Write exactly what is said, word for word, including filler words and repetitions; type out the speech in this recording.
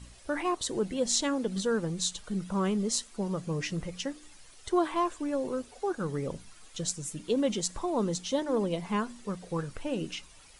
Perhaps it would be a sound observance to confine this form of motion picture to a half-reel or quarter reel, just as the Images poem is generally a half or quarter page.